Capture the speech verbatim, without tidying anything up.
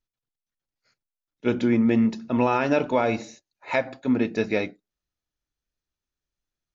Rydw i'n mynd ymlaen â'r gwaith heb gymryd dyddiau.